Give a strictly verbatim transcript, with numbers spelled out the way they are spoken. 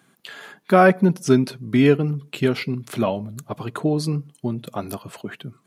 Geeignet sind Beeren, Kirschen, Pflaumen, Aprikosen und andere Früchte.